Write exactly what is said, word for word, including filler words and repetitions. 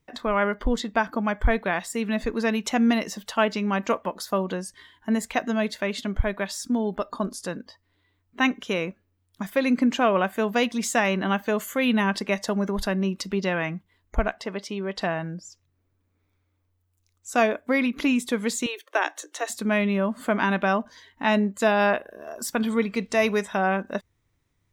where I reported back on my progress, even if it was only ten minutes of tidying my Dropbox folders, and this kept the motivation and progress small but constant. Thank you. I feel in control, I feel vaguely sane, and I feel free now to get on with what I need to be doing. Productivity returns. So really pleased to have received that testimonial from Annabelle, and uh, spent a really good day with her